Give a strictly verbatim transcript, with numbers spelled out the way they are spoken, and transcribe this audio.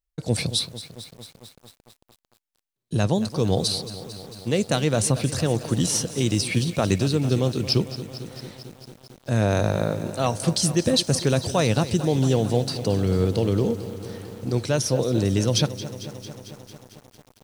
Confiance. La vente commence. Nate arrive à s'infiltrer en coulisses et il est suivi par les deux hommes de main de Joe. Euh, alors, faut qu'il se dépêche parce que la croix est rapidement mise en vente dans le, dans le lot. Donc là, les, les enchères